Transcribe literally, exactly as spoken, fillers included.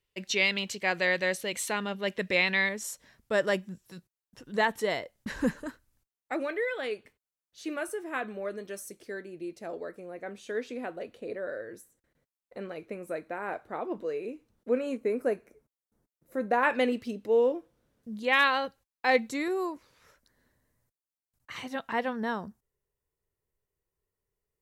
like jamming together. There's like some of like the banners, but like th- that's it. I wonder, like, she must have had more than just security detail working. Like, I'm sure she had like caterers and like things like that, probably. Wouldn't you think, like, for that many people? Yeah, I do. I don't I don't know.